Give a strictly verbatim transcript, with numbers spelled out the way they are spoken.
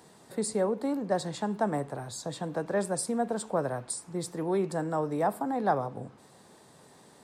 Superfície útil de seixanta metres, seixanta-tres decímetres quadrats, distribuïts en nau diàfana i lavabo.